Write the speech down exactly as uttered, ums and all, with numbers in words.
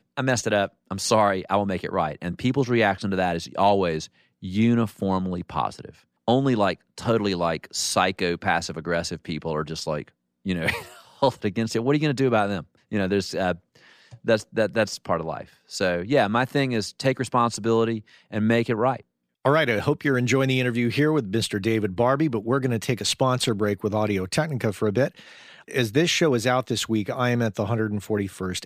I messed it up. I'm sorry. I will make it right. And people's reaction to that is always uniformly positive. Only like totally like psycho passive aggressive people are just like, you know, hold it against it. What are you going to do about them? You know, there's uh, that's that that's part of life. So yeah, my thing is take responsibility and make it right. All right, I hope you're enjoying the interview here with Mister David Barbie, but we're going to take a sponsor break with Audio-Technica for a bit. As this show is out this week, I am at the one hundred forty-first